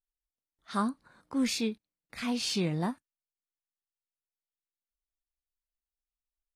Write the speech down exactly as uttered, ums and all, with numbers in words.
好，故事开始了。